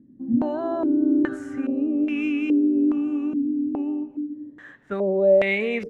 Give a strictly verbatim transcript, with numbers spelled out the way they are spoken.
could see the waves